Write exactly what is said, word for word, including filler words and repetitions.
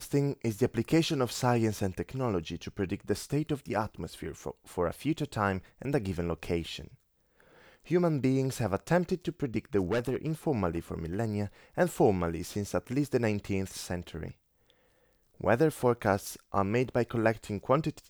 thing is the application of science and technology to predict the state of the atmosphere for, for a future time and a given location. Human beings have attempted to predict the weather informally for millennia and formally since at least the nineteenth century. Weather forecasts are made by collecting quanti-